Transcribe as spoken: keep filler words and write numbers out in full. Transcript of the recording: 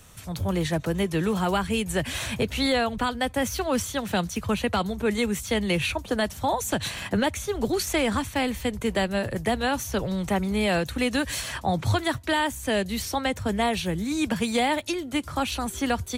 affronteront les Japonais de l'Urawa Reeds. Et puis, euh, on parle natation aussi. On fait un petit crochet par Montpellier où se tiennent les championnats de France. Maxime Grousset et Raphaël Fente-Damers ont terminé euh, tous les deux en première place du cent mètres nage libre hier. Ils décrochent ainsi leur titre